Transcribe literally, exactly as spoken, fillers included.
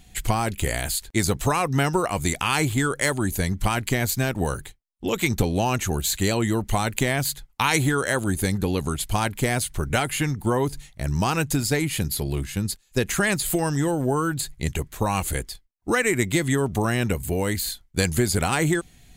Podcast is a proud member of the I Hear Everything Podcast Network. Looking to launch or scale your podcast? I Hear Everything delivers podcast production, growth, and monetization solutions that transform your words into profit. Ready to give your brand a voice? Then visit I Hear